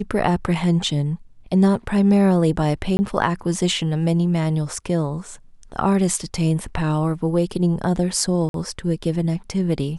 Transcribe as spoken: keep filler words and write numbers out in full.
apprehension, and not primarily by a painful acquisition of many manual skills, the artist attains the power of awakening other souls to a given activity.